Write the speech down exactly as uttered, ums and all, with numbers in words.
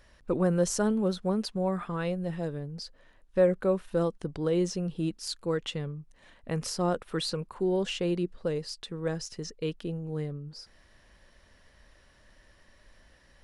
But when the sun was once more high in the heavens, Ferko felt the blazing heat scorch him, and sought for some cool, shady place to rest his aching limbs.